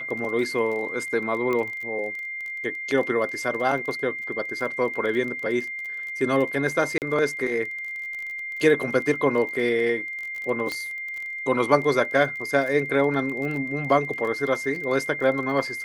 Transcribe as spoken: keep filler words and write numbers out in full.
como lo hizo este Maduro, o que quiero privatizar bancos, quiero privatizar todo por el bien del país, sino lo que él está haciendo es que quiere competir con lo que con los con los bancos de acá. O sea, él creó una, un, un banco, por decirlo así, o está creando nuevas